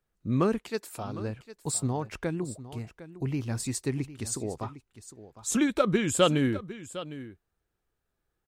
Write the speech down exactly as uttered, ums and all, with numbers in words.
Mörkret faller och snart ska Loke och lilla syster Lycke sova. Sluta busa nu!